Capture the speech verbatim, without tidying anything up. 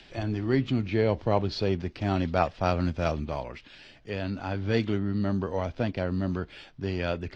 and the regional jail probably saved the county about five hundred thousand dollars. And I vaguely remember, or I think I remember, the uh, the